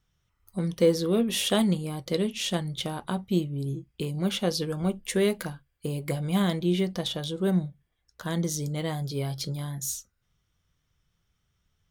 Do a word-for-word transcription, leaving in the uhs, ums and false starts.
Omuteezi w'ebishushani yateera ekishushani kya apo ibiri emwe eshazirwemu ekicweka eyegami aha ndiijo etashazirwemu kandi ziine erangi ya kinyaatsi.